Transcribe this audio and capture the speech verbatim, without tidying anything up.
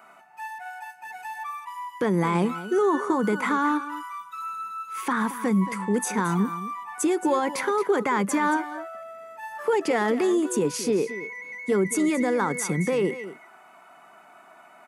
本来落后的他发愤图强，结果超过大家。或者另一解释，有经验的老前辈